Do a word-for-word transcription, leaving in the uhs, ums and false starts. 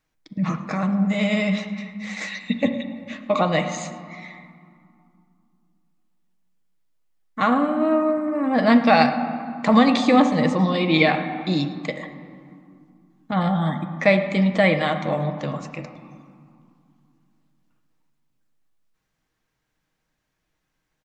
わかんねえ。わかんないです。あー、なんか、たまに聞きますね、そのエリア、いいって。あー、一回行ってみたいなとは思ってますけど。